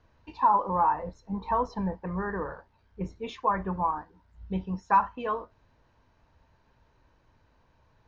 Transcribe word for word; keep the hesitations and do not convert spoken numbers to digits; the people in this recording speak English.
Vital arrives and tells him that the murderer is Ishwar Dewan, making Sahil suspicious.